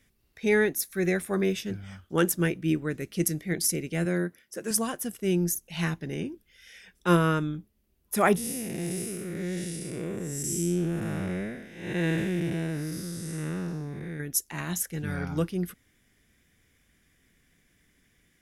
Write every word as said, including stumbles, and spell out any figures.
parents for their formation. Yeah. Once might be where the kids and parents stay together. So there's lots of things happening. Um, so I... Parents ask and yeah. are looking for...